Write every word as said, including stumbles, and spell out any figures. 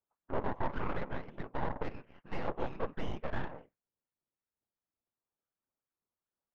บอกออกทางได้ไหมหรือบอกเป็นแนววงดนตรีก็ได้